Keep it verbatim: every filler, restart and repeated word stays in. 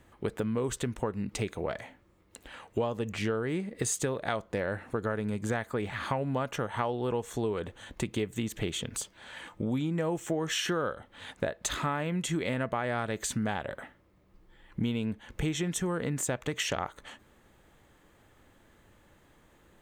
with the most important takeaway. While the jury is still out there regarding exactly how much or how little fluid to give these patients, we know for sure that time to antibiotics matter, meaning patients who are in septic shock